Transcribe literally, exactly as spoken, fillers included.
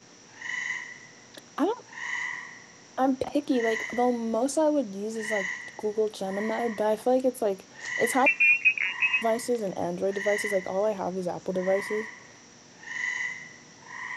I don't. I'm picky. Like the most I would use is like Google Gemini, but I feel like it's like it's hard. Devices and Android devices. Like all I have is Apple devices.